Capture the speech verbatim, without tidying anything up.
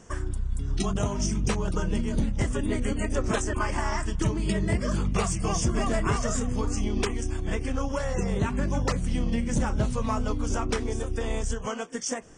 Well, don't you do it, little nigga. If a nigga get depressed, it might have to do me a nigga. Plus, you gon' shoot at that nigga. Support to you niggas, making a way. I pave a way for you niggas. Got love for my locals, I bring in the fans and run up the check.